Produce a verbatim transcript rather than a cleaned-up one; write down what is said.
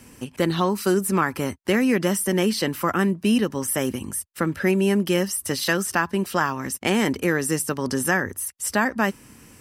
than Whole Foods Market. They're your destination for unbeatable savings. From premium gifts to show-stopping flowers and irresistible desserts. Start by